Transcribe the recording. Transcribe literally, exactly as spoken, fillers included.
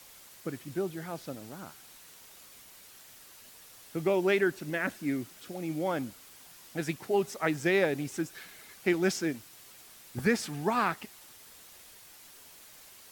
But if you build your house on a rock. He'll go later to Matthew twenty-one as he quotes Isaiah, and he says, hey, listen, this rock